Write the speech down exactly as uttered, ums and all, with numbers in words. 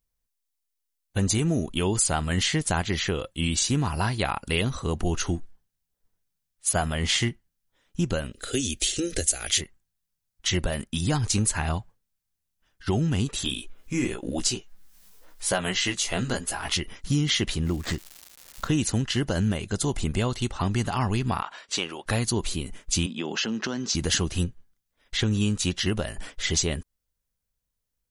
本节目由散文诗杂志社与喜马拉雅联合播出。散文诗，一本可以听的杂志，纸本一样精彩哦。融媒体阅无界，散文诗全本杂志音视频录制，可以从纸本每个作品标题旁边的二维码进入该作品及有声专辑的收听，声音及纸本实现